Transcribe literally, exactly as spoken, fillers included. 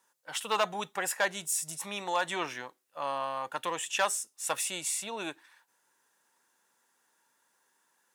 Что тогда будет происходить с детьми и молодежью, которую сейчас со всей силы